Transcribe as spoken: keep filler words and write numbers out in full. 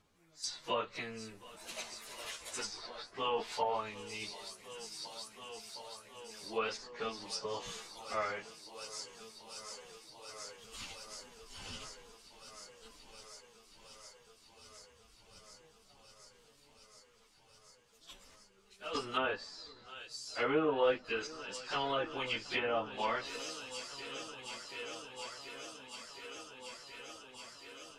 It's fucking slow falling knee. West kills himself. Alright. That was nice. I really like this. It's kind of like when you bid on Mars.